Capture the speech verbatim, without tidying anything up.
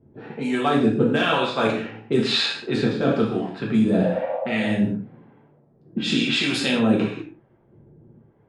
and you're like this. But now it's like it's it's acceptable to be that. And she she was saying like